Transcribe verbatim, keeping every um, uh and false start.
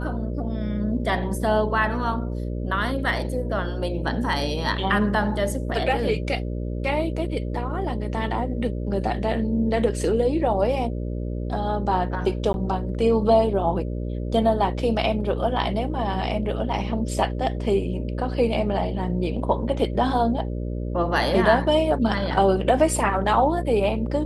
không không trần sơ qua đúng không? Nói vậy chứ còn mình vẫn phải Dạ. an tâm cho sức Thực khỏe ra chứ. thì cái cái cái thịt đó là người ta đã được người ta đã đã được xử lý rồi ấy em. Ờ, và tiệt Vâng, trùng bằng tiêu u vê rồi, cho nên là khi mà em rửa lại, nếu mà em rửa lại không sạch á, thì có khi em lại làm nhiễm khuẩn cái thịt đó hơn á. ủa vậy Thì đối hả? với mà Hay vậy? ừ đối với xào nấu á, thì em cứ